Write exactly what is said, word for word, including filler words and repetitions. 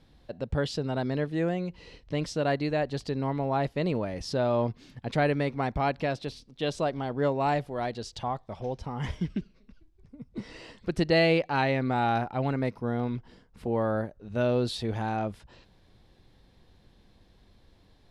The person that I'm interviewing thinks that I do that just in normal life anyway. So I try to make my podcast just, just like my real life, where I just talk the whole time. But today I am, uh, I want to make room for those who have